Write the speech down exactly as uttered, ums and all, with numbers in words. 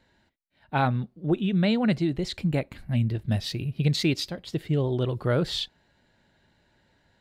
Um, what you may want to do, this can get kind of messy. You can see it starts to feel a little gross.